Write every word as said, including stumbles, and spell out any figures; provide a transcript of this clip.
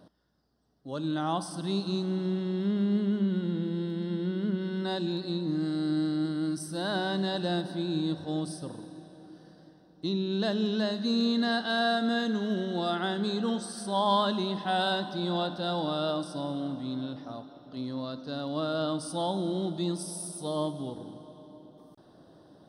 والعصر إن الإنسان لفي خسر إلا الذين آمنوا وعملوا الصالحات وتواصوا بالحق وتواصوا بالصبر.